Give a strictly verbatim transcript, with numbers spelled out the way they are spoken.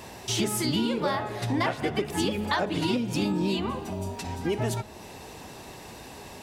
Счастливо наш детектив объединим. Не без...